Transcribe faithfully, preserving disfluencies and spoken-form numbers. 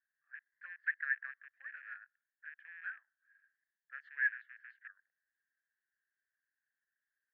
I don't think I got the point of that until now. That's the way it is with this parable.